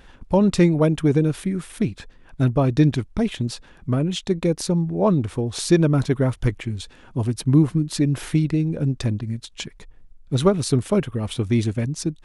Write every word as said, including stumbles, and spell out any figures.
Ponting went within a few feet, and by dint of patience managed to get some wonderful cinematograph pictures of its movements in feeding and tending its chick, as well as some photographs of these events at